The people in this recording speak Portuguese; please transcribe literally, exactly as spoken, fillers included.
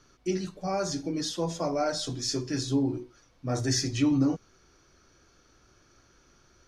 Ele quase começou a falar sobre seu tesouro, mas decidiu não.